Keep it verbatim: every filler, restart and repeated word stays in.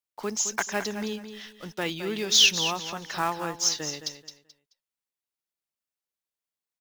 Kunstakademie und bei Julius Schnorr von Carolsfeld.